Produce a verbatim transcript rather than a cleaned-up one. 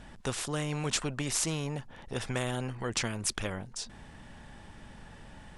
the flame which would be seen if man were transparent.